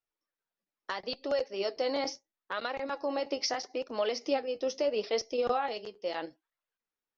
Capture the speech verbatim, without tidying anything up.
Adituek diotenez, hamar emakumetik zazpik molestiak dituzte digestioa egitean.